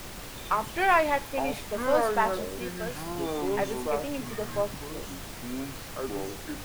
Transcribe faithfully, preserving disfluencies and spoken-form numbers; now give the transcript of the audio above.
After I had finished the first batch of papers, I was getting into the first place.